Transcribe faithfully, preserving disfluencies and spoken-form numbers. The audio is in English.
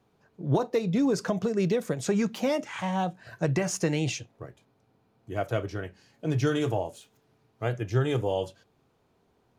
What they do is completely different. So you can't have a destination. Right. You have to have a journey. And the journey evolves, right? The journey evolves.